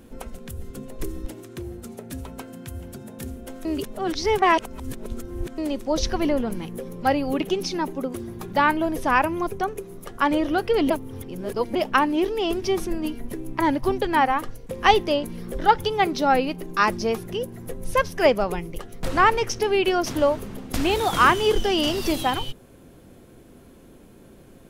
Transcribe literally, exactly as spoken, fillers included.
పోషక విలువలు ఉన్నాయి. మరి ఉడికించినప్పుడు దానిలోని సారం మొత్తం ఆ నీరులోకి వెళ్ళాం. ఆ నీరుని ఏం చేసింది అని అనుకుంటున్నారా? అయితే rocking and Joy with RJs కి సబ్స్క్రైబ్ అవ్వండి. నా నెక్స్ట్ వీడియోస్ లో నేను ఆ నీరుతో ఏం చేశాను